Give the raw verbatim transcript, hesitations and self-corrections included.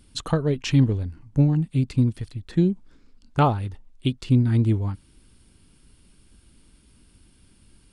Cartwright Chamberlain, born eighteen fifty-two, died eighteen ninety-one.